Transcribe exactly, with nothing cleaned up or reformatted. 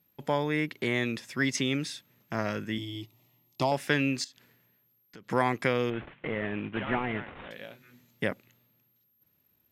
Football League and three teams, uh, the Dolphins, the Broncos, and the Giants. Right, yeah. Yep.